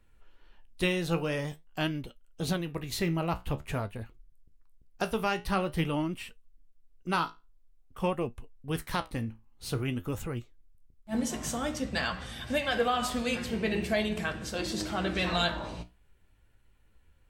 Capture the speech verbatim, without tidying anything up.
Days away, and has anybody seen my laptop charger? At the Vitality launch, Nat caught up with Captain Serena Guthrie. I'm just excited now. I think like the last few weeks we've been in training camp, so it's just kind of been like...